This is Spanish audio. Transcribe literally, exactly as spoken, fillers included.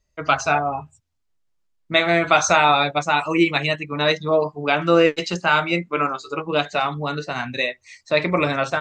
Me pasaba. Me, me, me pasaba, me pasaba. Oye, imagínate que una vez yo jugando, de hecho, estaban bien. Bueno, nosotros jugá- estábamos jugando San Andrés. Sabes que por lo general San